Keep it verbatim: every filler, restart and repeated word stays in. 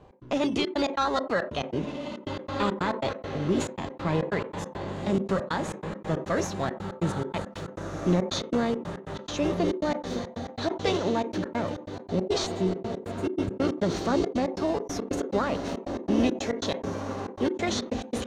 and doing it all over again. At Abbott, we set priorities, and for us, the first one is life. Nourishing life, strengthening life, helping life grow. We see the fundamental source of life, nutrition. Nutrition is